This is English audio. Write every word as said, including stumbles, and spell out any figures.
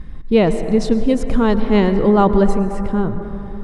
Yes, it is from his kind hand all our blessings come.